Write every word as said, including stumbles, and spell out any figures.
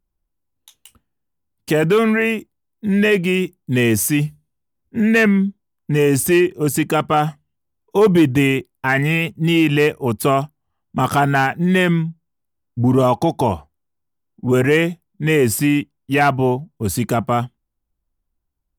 Kedu nri nne gị na-esi? Nne m na-esi osikapa. Obi dị anyị niile ụtọ maka na nne m gburu ọkụkọ were na-esi ya bụ osikapa.